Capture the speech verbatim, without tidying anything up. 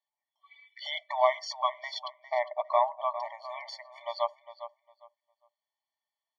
He twice published an account of the results in Philosophy.